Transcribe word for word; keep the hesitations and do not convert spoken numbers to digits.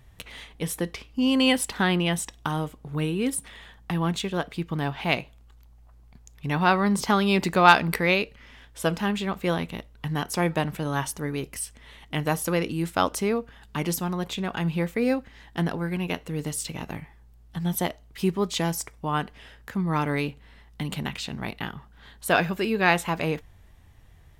It's the teeniest, tiniest of ways. I want you to let people know, hey, you know how everyone's telling you to go out and create? Sometimes you don't feel like it. And that's where I've been for the last three weeks. And if that's the way that you felt too, I just want to let you know I'm here for you and that we're going to get through this together. And that's it. People just want camaraderie and connection right now. So I hope that you guys have a